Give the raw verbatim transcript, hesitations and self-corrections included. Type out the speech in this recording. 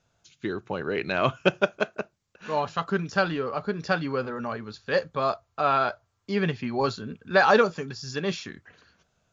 fear point right now. Gosh, I couldn't tell you. I couldn't tell you whether or not he was fit, but uh, even if he wasn't, I don't think this is an issue.